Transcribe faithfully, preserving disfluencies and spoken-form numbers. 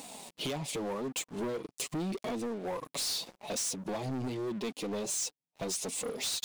He afterwards wrote three other works as sublimely ridiculous as the first.